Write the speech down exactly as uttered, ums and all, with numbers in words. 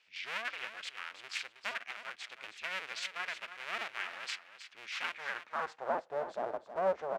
Join in respondents support efforts to contain the spread of the coronavirus through shelter-in-place directives and the closure of